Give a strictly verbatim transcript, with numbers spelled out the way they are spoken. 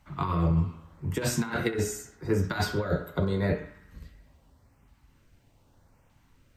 um, just not his his best work. I mean, it